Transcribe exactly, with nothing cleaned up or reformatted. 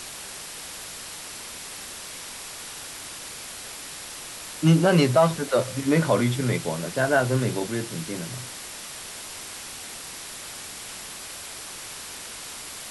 你那你当时的你没考虑去美国呢？加拿大跟美国不是挺近的吗？